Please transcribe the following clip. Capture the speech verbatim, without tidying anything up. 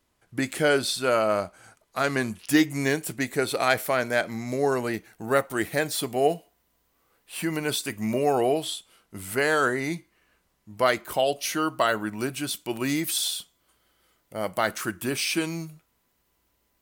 because uh, I'm indignant, because I find that morally reprehensible. Humanistic morals vary by culture, by religious beliefs, uh, by tradition.